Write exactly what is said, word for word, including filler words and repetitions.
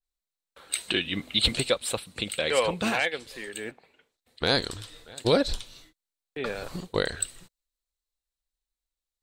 Dude, you you can pick up stuff in pink bags. Yo, come back. Magum's here, dude. Magum? What? Yeah. Where?